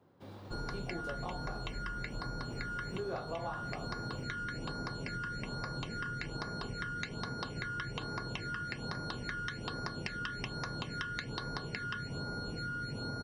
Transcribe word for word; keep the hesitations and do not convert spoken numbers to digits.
ที่กูจะต้องแบบเลือกระหว่างแบบ